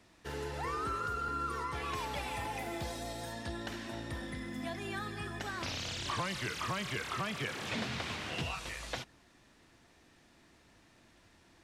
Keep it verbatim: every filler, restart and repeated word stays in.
Crank it, crank it, crank it.